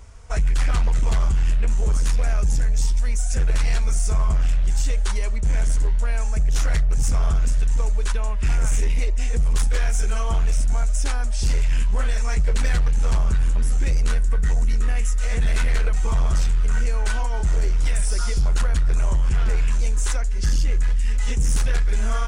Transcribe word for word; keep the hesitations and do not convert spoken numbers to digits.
like a comma bomb. Them boys as well, turn the streets to the Amazon. Your chick, yeah, we pass her around like a track baton. It's to throw it on, it's a hit if I'm spazzing on. It's my time, shit, running like a marathon. I'm spitting it for booty nights and a hair to bomb. Chicken Hill hallway, yes, I get my reppin' on. Baby ain't sucking shit, get to stepping, huh?